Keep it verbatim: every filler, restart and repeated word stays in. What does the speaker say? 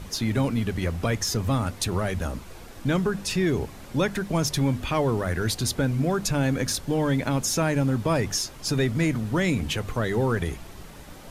so you don't need to be a bike savant to ride them. Number two, Lectric wants to empower riders to spend more time exploring outside on their bikes, so they've made range a priority.